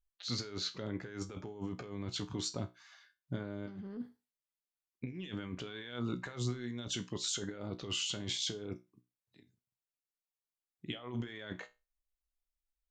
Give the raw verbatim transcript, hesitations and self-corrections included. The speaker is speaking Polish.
czy też szklanka jest do połowy pełna, czy pusta. E, mhm. Nie wiem, czy ja, każdy inaczej postrzega to szczęście. Ja lubię, jak